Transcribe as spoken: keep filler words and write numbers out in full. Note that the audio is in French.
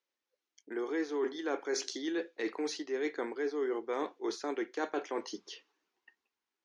Le réseau Lilla Presqu'île est considéré comme réseau urbain au sein de Cap Atlantique.